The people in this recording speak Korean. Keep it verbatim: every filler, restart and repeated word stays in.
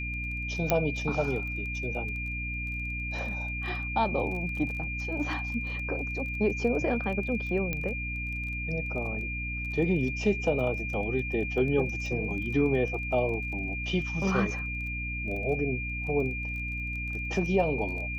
춘삼이 춘삼이었지. 춘삼이. 아 너무 웃기다. 춘삼이. 그 좀 지금 생각하니까 좀 귀여운데? 그니까 되게 유치했잖아. 진짜 어릴 때 별명 붙이는 거 그치. 이름에서 따오고 뭐 피부색 맞아. 뭐 혹은 혹은 그 특이한 거 뭐